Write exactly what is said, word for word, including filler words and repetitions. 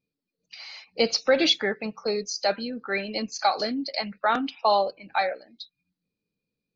Its British group includes W Green in Scotland and Round Hall in Ireland.